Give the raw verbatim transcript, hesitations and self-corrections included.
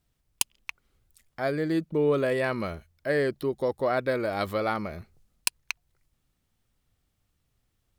Alilikpowo le yame eye to kɔkɔ aɖe le ave la me.